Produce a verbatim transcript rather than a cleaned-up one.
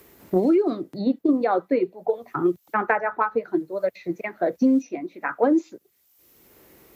不用一定要对簿公堂，让大家花费很多的时间和金钱去打官司。